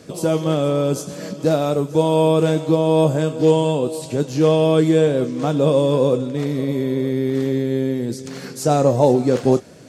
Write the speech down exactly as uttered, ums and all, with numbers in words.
است در بارگاه قدس که جای ملال نیست. سرهای قدس